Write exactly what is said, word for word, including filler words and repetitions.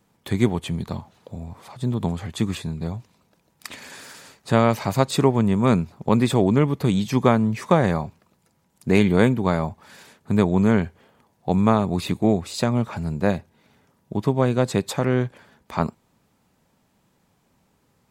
되게 멋집니다. 오, 사진도 너무 잘 찍으시는데요. 자, 사사칠오 번님은 원디 저 오늘부터 이 주간 휴가예요. 내일 여행도 가요. 근데 오늘 엄마 모시고 시장을 가는데 오토바이가 제 차를 반